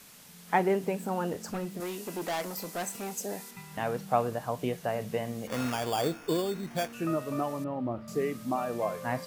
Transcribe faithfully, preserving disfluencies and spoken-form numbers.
I didn't think someone at twenty-three would be diagnosed with breast cancer. I was probably the healthiest I had been in my life. Early detection of a melanoma saved my life. And I